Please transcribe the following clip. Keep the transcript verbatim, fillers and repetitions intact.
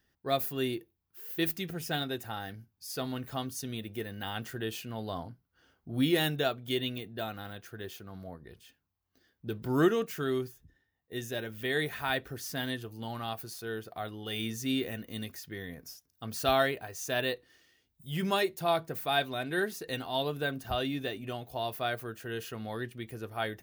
roughly fifty percent of the time, someone comes to me to get a non-traditional loan. We end up getting it done on a traditional mortgage. The brutal truth is that a very high percentage of loan officers are lazy and inexperienced. I'm sorry, I said it. You might talk to five lenders and all of them tell you that you don't qualify for a traditional mortgage because of how your